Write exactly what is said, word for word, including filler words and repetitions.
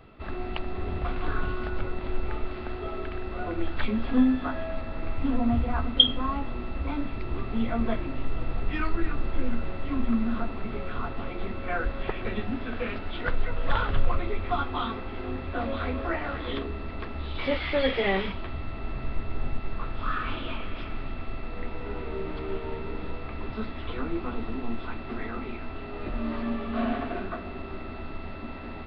We'll make two swim flights. He will make it out with his life, then it will be eliminated. In a real sense, you do not want to get caught by Jim Ferris. And in this event, you do not want to get caught by the librarian. Just for the end. Quiet. What's so scary about a little librarian?